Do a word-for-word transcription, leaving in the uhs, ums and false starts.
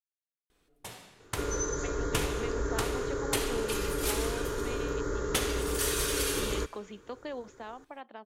Me, me gustaba mucho como tu uniforme y, y el cosito que usaban para